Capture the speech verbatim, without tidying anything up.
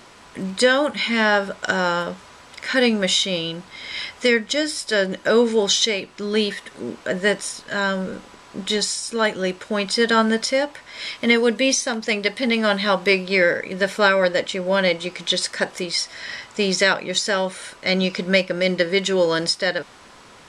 don't have a cutting machine, they're just an oval shaped leaf that's um, just slightly pointed on the tip, and it would be something, depending on how big your the flower that you wanted, you could just cut these these out yourself, and you could make them individual instead of